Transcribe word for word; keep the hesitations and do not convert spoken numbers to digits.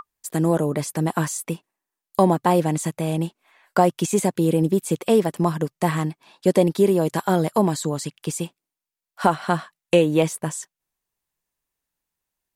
nuoruudestamme asti. Oma päivänsäteeni, kaikki sisäpiirin vitsit eivät mahdu tähän, joten kirjoita alle oma suosikkisi. Haha, ei jestas.